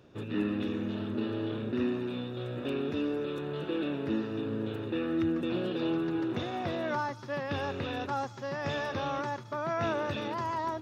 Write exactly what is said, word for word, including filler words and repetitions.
Here I sit with a cigarette burning,